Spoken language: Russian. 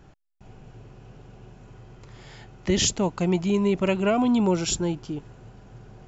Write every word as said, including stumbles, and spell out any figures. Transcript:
ты что комедийные программы не можешь найти